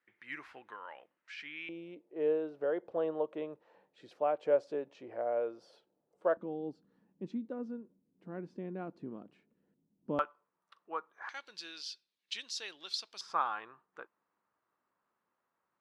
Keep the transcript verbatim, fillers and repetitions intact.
beautiful girl. She is very plain looking. She's flat-chested. She has freckles. And she doesn't try to stand out too much. But what happens is Jinsei lifts up a sign that